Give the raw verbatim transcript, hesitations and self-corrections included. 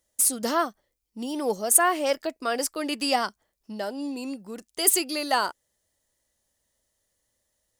ಸುಧಾ, ನೀನು ಹೊಸ hair cut ಮಾಡಿಸ್ಕೊಂಡಿದೀಯ! ನಂಗ್ ನಿನ್ ಗುರ್ತೇ ಸಿಗ್ಲಿಲ್ಲ!